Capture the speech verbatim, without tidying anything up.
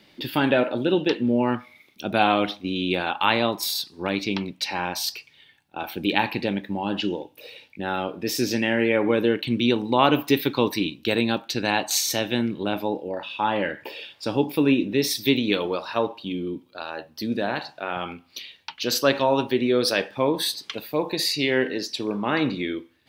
To find out a little bit more about the uh, I E L T S writing task uh, for the academic module. Now, this is an area where there can be a lot of difficulty getting up to that seven level or higher. So hopefully this video will help you uh, do that. Um, just like all the videos I post, the focus here is to remind you